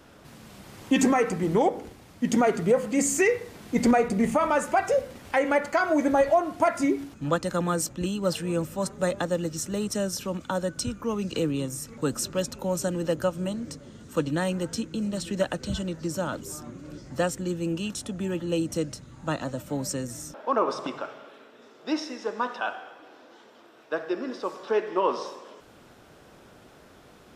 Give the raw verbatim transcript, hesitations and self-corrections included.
It might be N U P, it might be F D C, it might be Farmers Party, I might come with my own party. Mbatekama's plea was reinforced by other legislators from other tea-growing areas who expressed concern with the government for denying the tea industry the attention it deserves, thus leaving it to be regulated by other forces. Honourable Speaker, this is a matter that the Minister of Trade knows